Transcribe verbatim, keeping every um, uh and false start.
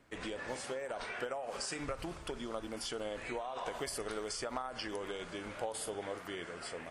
di atmosfera, però sembra tutto di una dimensione più alta e questo credo che sia magico di un posto come Orvieto, insomma.